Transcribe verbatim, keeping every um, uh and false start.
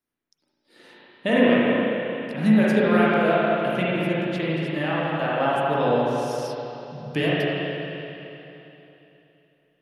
Anyway, I think that's going to wrap it up. I think we've hit the changes now. That last little bit